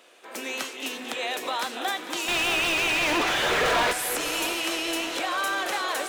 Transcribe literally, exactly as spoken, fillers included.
И небо над ним. Россия,